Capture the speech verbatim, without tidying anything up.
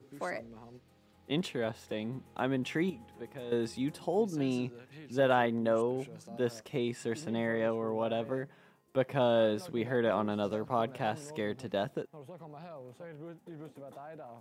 for it. Interesting. I'm intrigued because you told me that I know this case or scenario or whatever because we heard it on another podcast, Scared to Death.